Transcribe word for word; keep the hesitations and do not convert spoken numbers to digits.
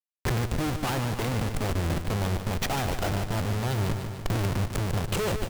to improve my day for my child. I don't have money to improve my kid.